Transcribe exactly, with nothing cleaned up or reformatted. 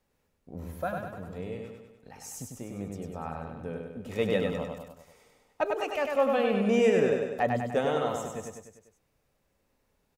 vous faire découvrir la cité médiévale de Gregenra. À peu près quatre-vingt mille habitants dans cette